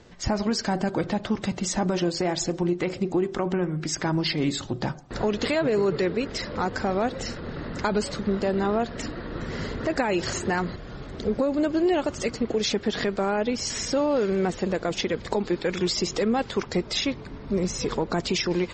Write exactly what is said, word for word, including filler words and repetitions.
საზღვრის გადაკვეთა თურქეთის საბაჟოზე არსებული ტექნიკური პრობლემების გამო შეიზღუდა. ორი დღეა ველოდებით, აქა ვართ, აბასთუმიდან ვართ და გაიხსნა. გვეუბნებოდნენ რაღაც ტექნიკური შეფერხება არისო, მასთან დაკავშირებით კომპიუტერული სისტემა თურქეთში ის იყო გაჩიშული.